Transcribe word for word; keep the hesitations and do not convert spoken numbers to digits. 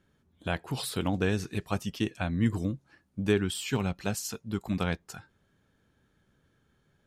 La course landaise est pratiquée à Mugron dès le sur la place de Condrette.